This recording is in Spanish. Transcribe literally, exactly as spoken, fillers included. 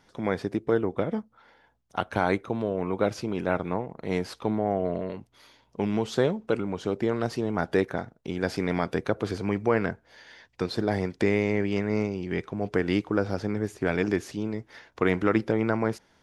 como ese tipo de lugar. Acá hay como un lugar similar, ¿no? Es como un museo, pero el museo tiene una cinemateca y la cinemateca pues es muy buena. Entonces la gente viene y ve como películas, hacen festivales de cine. Por ejemplo, ahorita hay una muestra.